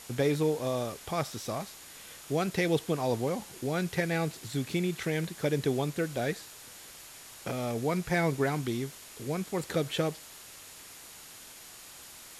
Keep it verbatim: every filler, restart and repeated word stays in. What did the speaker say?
the basil uh, pasta sauce, one tablespoon olive oil, one ten ounce zucchini trimmed, cut into one third dice, uh, one pound ground beef, one fourth cup chopped